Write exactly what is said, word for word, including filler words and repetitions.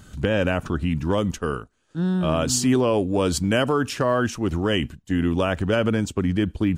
bed after he drugged her. Mm. Uh, Celo was never charged with rape due to lack of evidence, but he did plead